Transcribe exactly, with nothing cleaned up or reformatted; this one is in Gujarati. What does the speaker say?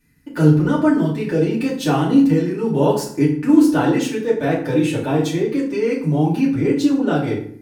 કલ્પના પણ નહોતી કરી કે ચાની થેલીનું બોક્સ એટલું સ્ટાઇલિશ રીતે પેક કરી શકાય છે કે તે એક મોંઘી ભેટ જેવું લાગે.